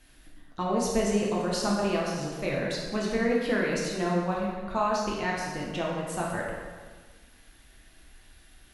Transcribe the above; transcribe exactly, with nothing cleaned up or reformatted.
always busy over somebody else's affairs, was very curious to know what had caused the accident Joe had suffered.